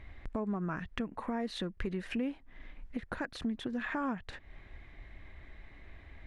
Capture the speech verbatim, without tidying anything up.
Oh, Mama, don't cry so pitifully. It cuts me to the heart.